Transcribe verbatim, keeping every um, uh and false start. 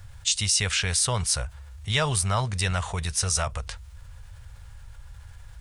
почти севшее солнце, я узнал, где находится запад.